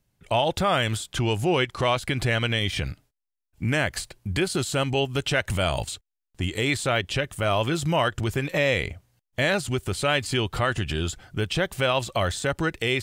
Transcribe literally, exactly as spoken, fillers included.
all times to avoid cross-contamination. Next, disassemble the check valves. The A-side check valve is marked with an A. As with the side seal cartridges, the check valves are separate A